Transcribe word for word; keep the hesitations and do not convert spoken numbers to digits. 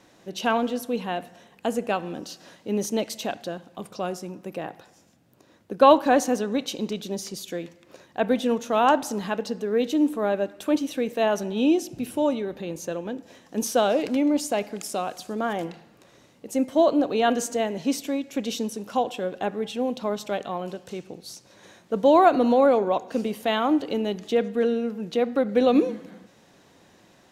the challenges we have as a government in this next chapter of closing the gap. The Gold Coast has a rich Indigenous history. Aboriginal tribes inhabited the region for over twenty-three thousand years before European settlement, and so numerous sacred sites remain. It's important that we understand the history, traditions and culture of Aboriginal and Torres Strait Islander peoples. The Bora Memorial Rock can be found in the Jebribilum